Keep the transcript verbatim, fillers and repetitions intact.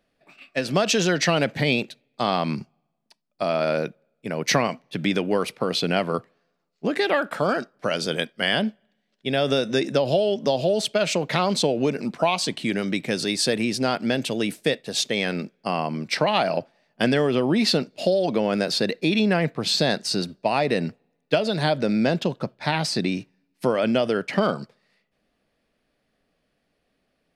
as much as they're trying to paint, um, uh, you know, Trump to be the worst person ever, look at our current president, man. You know, the, the, the whole the whole special counsel wouldn't prosecute him because they said he's not mentally fit to stand um, trial. And there was a recent poll going that said eighty-nine percent says Biden doesn't have the mental capacity for another term.